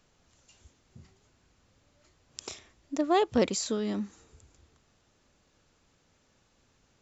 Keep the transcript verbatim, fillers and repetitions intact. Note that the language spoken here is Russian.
давай порисуем